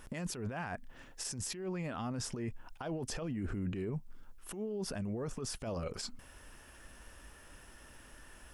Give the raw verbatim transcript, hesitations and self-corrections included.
Answer that. Sincerely and honestly, I will tell you who do. Fools and worthless fellows.